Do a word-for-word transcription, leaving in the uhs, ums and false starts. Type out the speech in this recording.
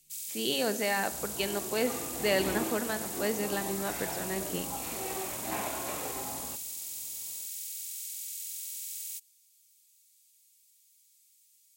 Sí, o sea, porque no puedes, de alguna forma no puedes ser la misma persona que...